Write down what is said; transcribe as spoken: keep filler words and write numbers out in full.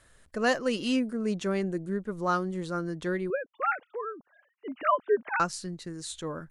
Gladly eagerly joined the group of loungers on the dirty web platform and Telford passed into the store.